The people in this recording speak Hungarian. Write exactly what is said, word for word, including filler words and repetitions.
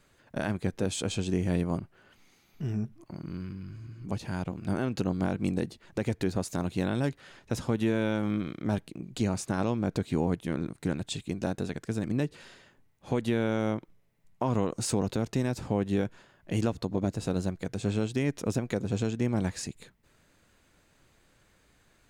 em kettes es es dé hely van. Uh-huh. Vagy három, nem, nem tudom már, mindegy, de kettőt használok jelenleg, tehát hogy mert kihasználom, mert tök jó, hogy külön egységként lehet ezeket kezelni, mindegy, hogy arról szól a történet, hogy egy laptopba beteszed az em kettes es es dét, az em kettes es es dé melegszik.